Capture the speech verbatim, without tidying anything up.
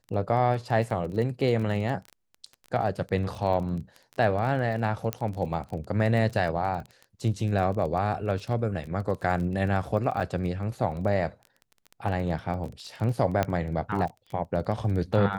แล้วก็ใช้สำหรับเล่นเกมอะไรเงี้ยก็อาจจะเป็นคอมแต่ว่าในอนาคตของผมอ่ะผมก็ไม่แน่ใจว่าจริงๆแล้วแบบว่าเราชอบแบบไหนมากกว่ากันในอนาคตเราอาจจะมีทั้งสองแบบอะไรเงี้ยครับผมทั้งสองแบบหมายถึงแบบอ่าแล็ปท็อปแล้วก็คอมพิวเตออ่าร์